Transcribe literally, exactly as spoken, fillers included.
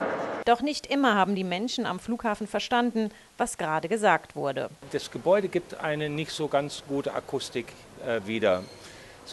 Doch nicht immer haben die Menschen am Flughafen verstanden, was gerade gesagt wurde. Das Gebäude gibt eine nicht so ganz gute Akustik äh, wieder.